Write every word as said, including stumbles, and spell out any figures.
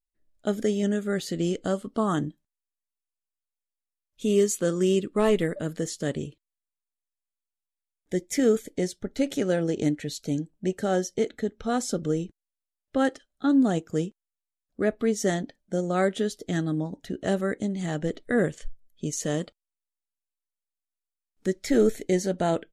of the University of Bonn. He is the lead writer of the study. The tooth is particularly interesting because it could possibly, but unlikely, represent the largest animal to ever inhabit Earth, he said. The tooth is about